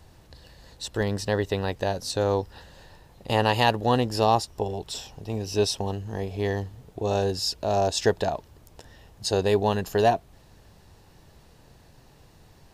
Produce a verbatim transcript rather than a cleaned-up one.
springs and everything like that. So, and I had one exhaust bolt, I think it's this one right here, was uh, stripped out. So they wanted for that